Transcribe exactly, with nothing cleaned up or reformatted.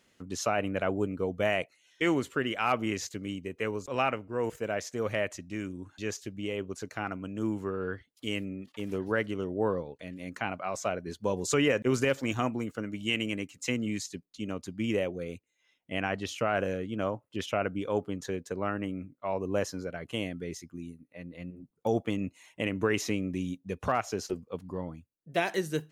deciding that I wouldn't go back, it was pretty obvious to me that there was a lot of growth that I still had to do just to be able to kind of maneuver in in the regular world and, and kind of outside of this bubble. So yeah, it was definitely humbling from the beginning, and it continues to, you know, to be that way. And I just try to, you know, just try to be open to to learning all the lessons that I can, basically, and and, and open and embracing the the process of, of growing. That is the